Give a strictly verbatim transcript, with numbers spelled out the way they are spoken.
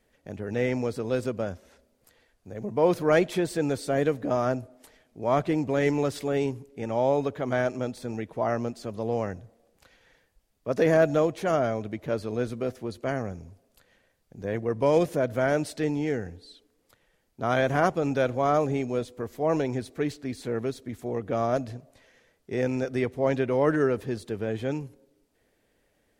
and her name was Elizabeth. And they were both righteous in the sight of God, walking blamelessly in all the commandments and requirements of the Lord. But they had no child because Elizabeth was barren, and they were both advanced in years. Now it happened that while he was performing his priestly service before God in the appointed order of his division,